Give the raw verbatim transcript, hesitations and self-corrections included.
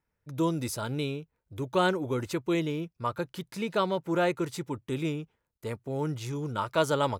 दोन दिसांनी दुकान उगडचे पयलीं म्हाका कितलीं कामां पुराय करचीं पडटलीं तें पळोवन जीव नाका जाला म्हाका.